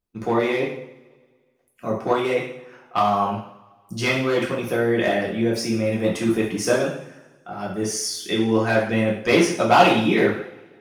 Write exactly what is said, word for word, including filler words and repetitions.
Poirier or Poirier, um, January twenty-third at U F C Main Event two fifty-seven. Uh, this it will have been a base about a year